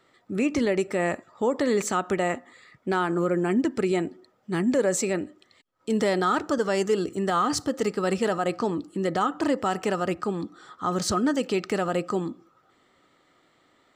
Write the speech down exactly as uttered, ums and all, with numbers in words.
வீட்டில் அடிக்க, ஹோட்டலில் சாப்பிட நான் ஒரு நண்டு பிரியன், நண்டு ரசிகன். இந்த நாற்பது வயதில் இந்த ஆஸ்பத்திரிக்கு வருகிற வரைக்கும், இந்த டாக்டரை பார்க்கிற வரைக்கும், அவர் சொன்னதை கேட்கிற வரைக்கும்